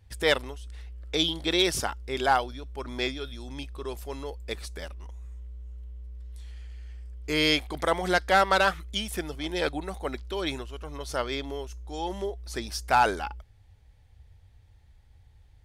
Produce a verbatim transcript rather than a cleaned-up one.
externos e ingresa el audio por medio de un micrófono externo. Eh, compramos la cámara y se nos vienen algunos conectores y nosotros no sabemos cómo se instala.